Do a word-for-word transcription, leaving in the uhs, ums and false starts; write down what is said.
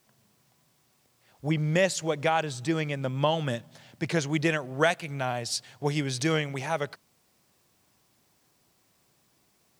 We miss what God is doing in the moment because we didn't recognize what he was doing. We have a